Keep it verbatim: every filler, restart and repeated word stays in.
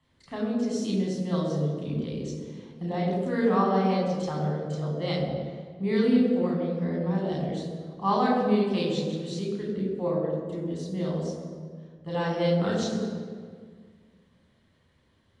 coming to see Miss Mills in a few days, and I deferred all I had to tell her until then, merely informing her in my letters, all our communications were secretly forwarded through Miss Mills, that I had much